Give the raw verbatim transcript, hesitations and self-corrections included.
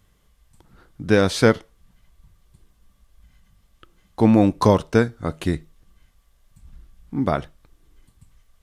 de hacer como un corte aquí. Vale.